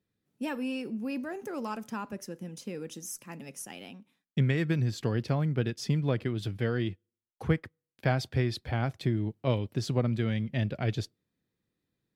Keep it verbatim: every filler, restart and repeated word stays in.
Yeah, we, we burned through a lot of topics with him too, which is kind of exciting. It may have been his storytelling, but it seemed like it was a very quick, fast-paced path to, oh, this is what I'm doing, and I just